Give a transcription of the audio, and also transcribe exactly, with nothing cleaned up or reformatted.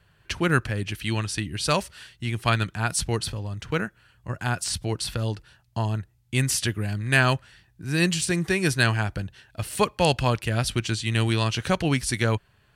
Twitter page if you want to see it yourself. You can find them at Sportsfeld on Twitter or at Sportsfeld on Instagram. Now, the interesting thing has now happened. A football podcast, which, as you know, we launched a couple weeks ago,